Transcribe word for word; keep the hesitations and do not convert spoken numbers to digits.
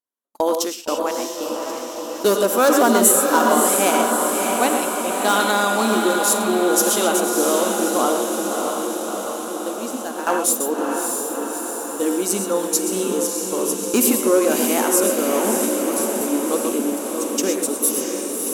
culture shock when I came. So the first one is about hair. When in Ghana, when you go to school, especially as a girl, you know, the reason that I was told is the reason known to me is because if you grow your hair as a girl, you will not be able to concentrate.